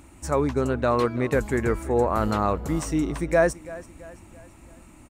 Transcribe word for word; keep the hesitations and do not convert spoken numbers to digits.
That's how we're gonna download MetaTrader four on our P C. If you guys